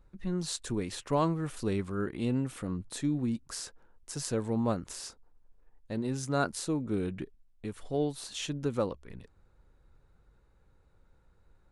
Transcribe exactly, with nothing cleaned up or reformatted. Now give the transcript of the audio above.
ripens to a stronger flavor in from two weeks to several months, and is not so good if holes should develop in it.